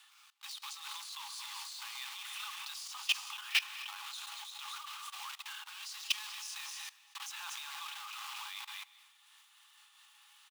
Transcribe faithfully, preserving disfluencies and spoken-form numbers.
This was a little saucy, I'll say, and he flunked to such a fashion that I was forced to run for it, and Missus Jones says I was happy I got out of the way.